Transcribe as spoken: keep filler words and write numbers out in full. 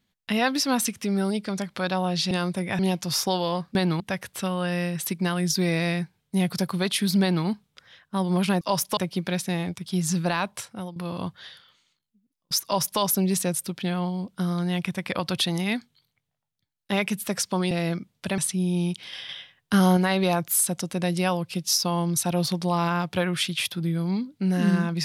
A ja by som asi k tým milníkom tak povedala, že nám tak a mňa to slovo menu tak celé signalizuje nejakú takú väčšiu zmenu, alebo možno aj o sto, taký presne taký zvrat, alebo o stoosemdesiat stupňov nejaké také otočenie. A ja keď si tak spomínam, pre mňa si najviac sa to teda dialo, keď som sa rozhodla prerušiť štúdium na mm.